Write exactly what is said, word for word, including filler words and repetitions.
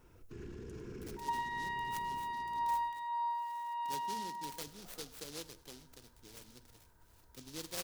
Противник выходил с конца вода в полутора километрах. Подвергался